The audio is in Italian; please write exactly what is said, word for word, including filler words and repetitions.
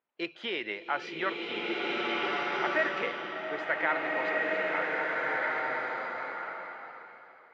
e chiede al signor King: ma perché questa carne costa così tanto?